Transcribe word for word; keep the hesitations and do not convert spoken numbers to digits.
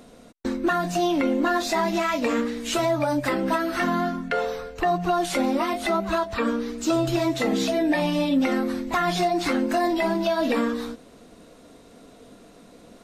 毛巾羽毛小鸭鸭，水温刚刚好。泼泼水来搓泡泡，今天真是美妙。大声唱歌扭扭腰。